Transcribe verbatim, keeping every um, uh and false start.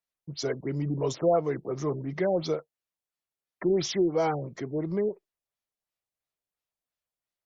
Sai, mi dimostrava il padrone di casa, cresceva anche per me